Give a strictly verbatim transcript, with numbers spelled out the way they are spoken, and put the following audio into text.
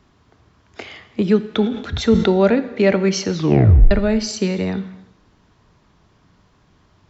ютуб тюдоры первый сезон первая серия